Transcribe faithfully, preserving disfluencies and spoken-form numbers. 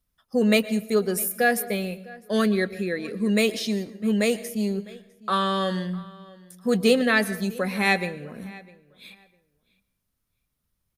who make you feel disgusting on your period, who makes you, who makes you, um, who demonizes you for having one.